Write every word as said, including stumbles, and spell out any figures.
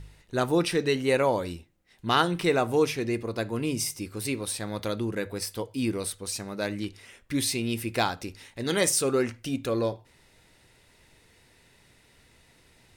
la voce degli eroi, ma anche la voce dei protagonisti, così possiamo tradurre questo Heroes, possiamo dargli più significati. E non è solo il titolo